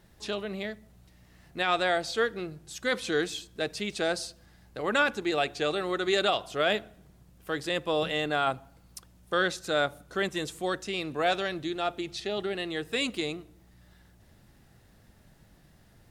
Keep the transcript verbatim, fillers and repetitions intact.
children here? Now, there are certain scriptures that teach us that we're not to be like children, we're to be adults, right? For example, in uh, First Corinthians fourteen, brethren, do not be children in your thinking,